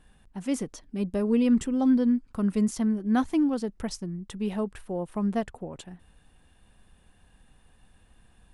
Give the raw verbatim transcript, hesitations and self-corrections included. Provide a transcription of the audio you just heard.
A visit made by William to London convinced him that nothing was at present to be hoped for from that quarter.